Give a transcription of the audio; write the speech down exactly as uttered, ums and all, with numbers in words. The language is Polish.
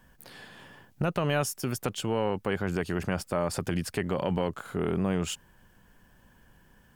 Natomiast wystarczyło pojechać do jakiegoś miasta satelickiego obok, no już